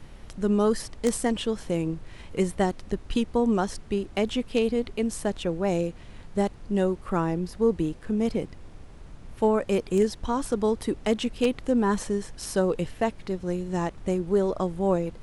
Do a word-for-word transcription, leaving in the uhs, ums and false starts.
The most essential thing is that the people must be educated in such a way that no crimes will be committed. For it is possible to educate the masses so effectively that they will avoid